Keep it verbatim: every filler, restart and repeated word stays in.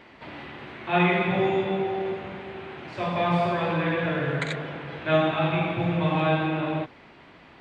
Ayon po sa pastoral letter ng aming pong mahal na